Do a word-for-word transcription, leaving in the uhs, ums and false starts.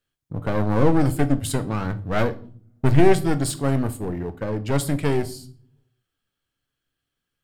Okay, we're over the fifty percent line, right? But here's the disclaimer for you, okay? Just in case